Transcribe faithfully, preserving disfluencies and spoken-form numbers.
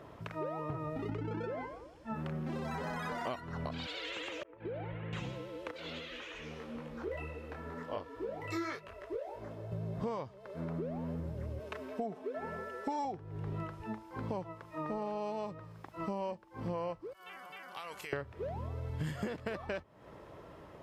Huh. Ooh. Ooh. Oh. Oh. Oh. Oh. I don't care.